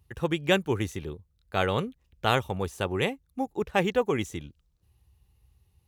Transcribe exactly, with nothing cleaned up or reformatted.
পদাৰ্থবিজ্ঞান পঢ়িছিলোঁ কাৰণ তাৰ সমস্যাবোৰে মোক উৎসাহিত কৰিছিল